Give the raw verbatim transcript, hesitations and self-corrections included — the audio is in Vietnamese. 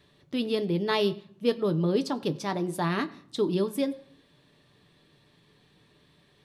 Tuy nhiên đến nay, việc đổi mới trong kiểm tra đánh giá chủ yếu diễn